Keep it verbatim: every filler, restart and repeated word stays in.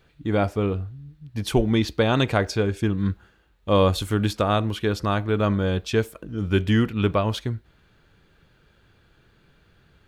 i hvert fald de to mest bærende karakterer i filmen. Og selvfølgelig starte måske at snakke lidt om uh, Jeff the Dude Lebowski.